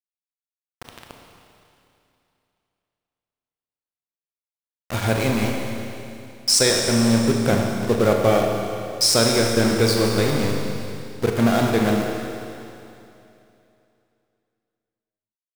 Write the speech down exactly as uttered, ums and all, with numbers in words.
Hari ini saya akan menyebutkan beberapa sariyah dan ghazwat lainnya berkenaan dengan